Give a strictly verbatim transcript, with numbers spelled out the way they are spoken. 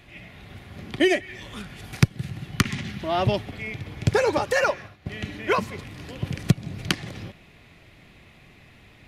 Ine! Bravo! Telo qua, telo! Roffi!